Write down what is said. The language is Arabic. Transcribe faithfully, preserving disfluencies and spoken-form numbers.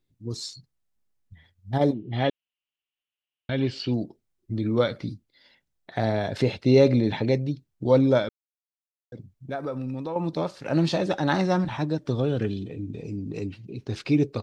بص، هل هل هل السوق دلوقتي آه في احتياج للحاجات دي ولا لا؟ بقى الموضوع متوفر. انا مش عايز، انا عايز اعمل حاجه تغير ال- ال- ال- ال- التفكير